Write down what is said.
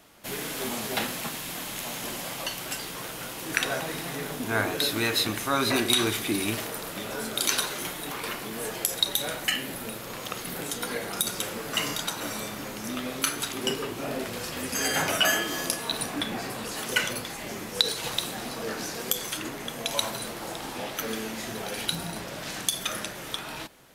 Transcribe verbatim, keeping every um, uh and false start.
Alright, so we have some frozen English pea.